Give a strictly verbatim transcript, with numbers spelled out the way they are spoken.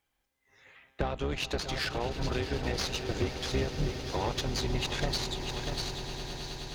Dadurch, dass die Schrauben regelmäßig bewegt werden, rotten sie nicht fest.